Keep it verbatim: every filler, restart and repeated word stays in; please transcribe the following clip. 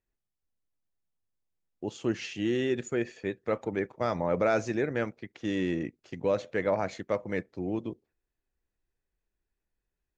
O sushi, ele foi feito para comer com a mão. É o brasileiro mesmo que, que, que gosta de pegar o hashi para comer tudo.